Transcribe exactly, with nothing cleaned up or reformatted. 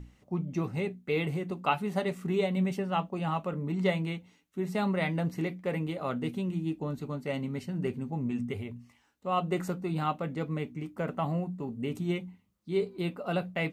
कुछ जो है पेड है, तो काफ़ी सारे फ्री एनिमेशन आपको यहाँ पर मिल जाएंगे। फिर से हम रैंडम सिलेक्ट करेंगे और देखेंगे कि कौन से कौन से एनिमेशन देखने को मिलते हैं। तो आप देख सकते हो यहाँ पर जब मैं क्लिक करता हूँ तो देखिए ये एक अलग टाइप